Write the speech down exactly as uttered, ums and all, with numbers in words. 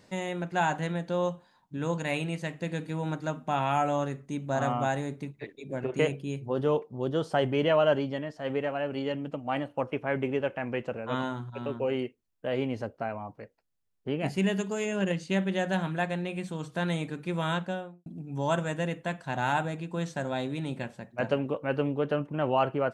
में मतलब आधे में तो लोग रह ही नहीं सकते, क्योंकि वो मतलब पहाड़ और इतनी हाँ, बर्फबारी और इतनी ठंडी क्योंकि पड़ती है कि। वो जो वो जो साइबेरिया वाला रीजन है, साइबेरिया वाले रीजन में तो माइनस फोर्टी फाइव डिग्री तक टेम्परेचर रहता है, तो हाँ वहाँ पे तो हाँ। कोई रह ही नहीं सकता है वहाँ पे। ठीक है। इसीलिए तो कोई रशिया पे ज्यादा हमला करने की सोचता नहीं है, क्योंकि वहां का वॉर वेदर इतना खराब है कि कोई सरवाइव ही नहीं कर मैं सकता। तुमको मैं तुमको चल तुमने वॉर की बात